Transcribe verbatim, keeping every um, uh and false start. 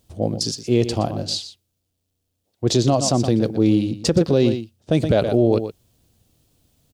performance is air tightness, which is not something that we typically think about or